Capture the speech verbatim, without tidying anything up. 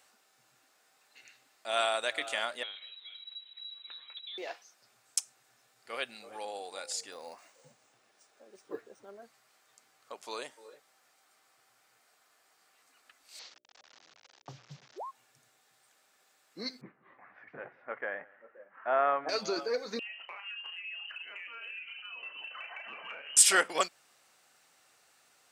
Uh, that could count, yeah. Yes. Go ahead and roll that skill. Can I just keep this number? Hopefully. Success. Okay. Um, that was, a, that was the... It's true. One